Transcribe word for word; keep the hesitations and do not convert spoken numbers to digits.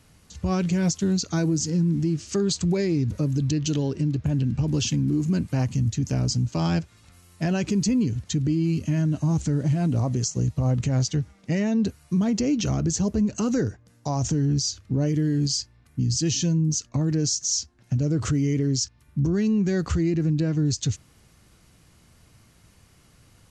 Podcasters, I was in the first wave of the digital independent publishing movement back in two thousand five, and I continue to be an author and obviously podcaster. And my day job is helping other authors, writers, musicians, artists, and other creators bring their creative endeavors to